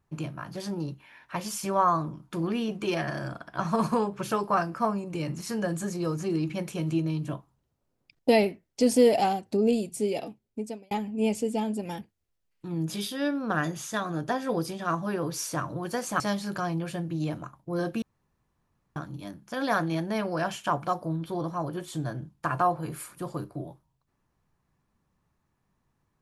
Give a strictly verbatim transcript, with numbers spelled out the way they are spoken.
一点吧，就是你还是希望独立一点，然后不受管控一点，就是能自己有自己的一片天地那种。对，就是呃，独立与自由。你怎么样？你也是这样子吗？嗯，其实蛮像的，但是我经常会有想，我在想，现在是刚研究生毕业嘛，我的毕在这两年内，我要是找不到工作的话，我就只能打道回府，就回国。